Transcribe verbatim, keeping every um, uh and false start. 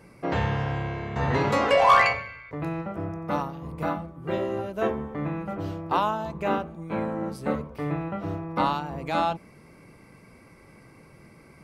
I got rhythm, I got music, I got